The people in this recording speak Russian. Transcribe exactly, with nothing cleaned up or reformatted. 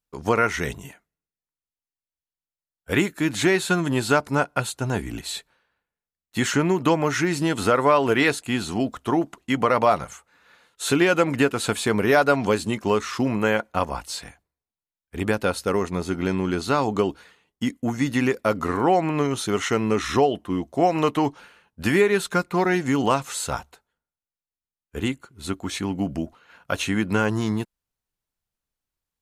Выражение. Рик и Джейсон внезапно остановились. Тишину дома жизни взорвал резкий звук труб и барабанов. Следом, где-то совсем рядом, возникла шумная овация. Ребята осторожно заглянули за угол и увидели огромную, совершенно желтую комнату, дверь из которой вела в сад. Рик закусил губу. Очевидно, они не